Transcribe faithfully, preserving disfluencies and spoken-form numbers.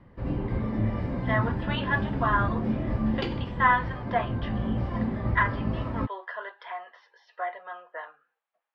There were three hundred wells, fifty thousand date trees, and innumerable coloured tents spread among them.